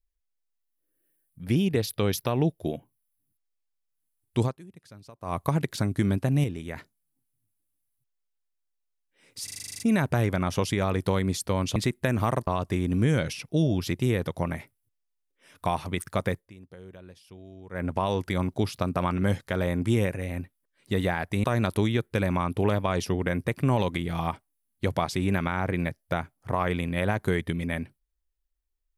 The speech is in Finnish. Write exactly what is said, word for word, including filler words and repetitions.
Viidestoista luku. tuhatyhdeksänsataakahdeksankymmentäneljä. Sinä päivänä sosiaalitoimistoon sitten hartaatiin myös uusi tietokone. Kahvit katettiin pöydälle suuren valtion kustantaman möhkäleen viereen ja jäätiin aina tuijottelemaan tulevaisuuden teknologiaa, jopa siinä määrin, että Railin eläköityminen